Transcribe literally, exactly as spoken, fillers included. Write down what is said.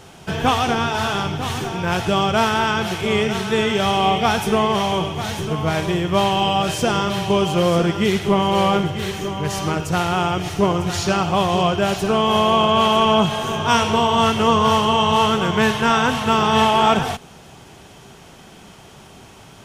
کارم ندارم این لیاقت رو، ولی واسم بزرگی کن، قسمتم کن شهادت رو. امانون من النار.